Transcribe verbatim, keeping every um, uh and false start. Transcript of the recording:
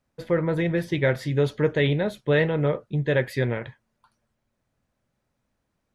Formas de investigar si dos proteínas pueden o no interaccionar.